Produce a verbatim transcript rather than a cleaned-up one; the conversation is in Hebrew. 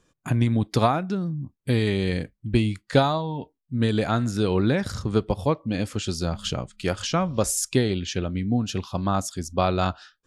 אני מוטרד אה, בעיקר מלאן זה הולך ופחות מאיפה שזה עכשיו. כי עכשיו בסקייל של המימון של חמאס, חיזבאללה,